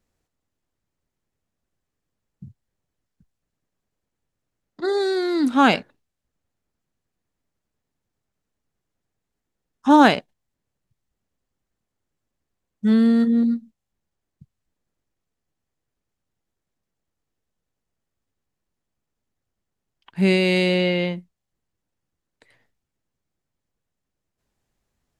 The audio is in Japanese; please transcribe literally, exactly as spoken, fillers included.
うーん、はい。はい。うーん。へえ。